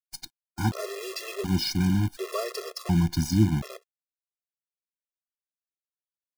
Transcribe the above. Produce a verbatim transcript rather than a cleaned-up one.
Eine niedrige Schwelle für weitere Traumatisierung.